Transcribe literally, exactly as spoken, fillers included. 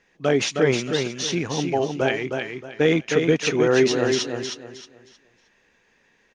Thy streams, see humble they, they tributaries as